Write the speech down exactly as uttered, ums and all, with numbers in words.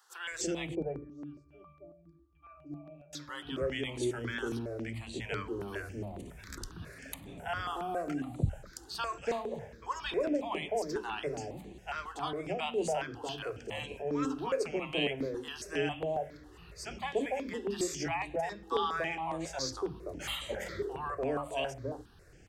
through some regular meetings for math, because, you know, um, so I want to make the point tonight. Uh, we're talking about discipleship, and one of the points I want to make is that sometimes we can get distracted by our system or our